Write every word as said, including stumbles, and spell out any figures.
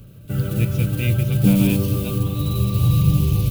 देख सकते हैं कि सब